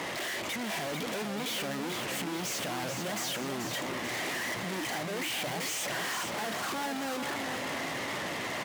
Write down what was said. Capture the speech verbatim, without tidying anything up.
to head a Michelin three-star restaurant. The other chefs are Carmen